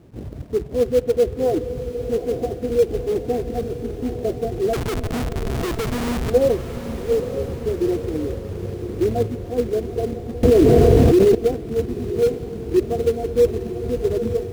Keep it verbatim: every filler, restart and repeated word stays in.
Se poser des questions, c'est se sentir que c'est un centre de soucis parce que la question est devenue grosse de l'intérieur. Les magistrats, ils ont planifié, les médias qui ont divisé, les parlementaires ont décidé de la liberté.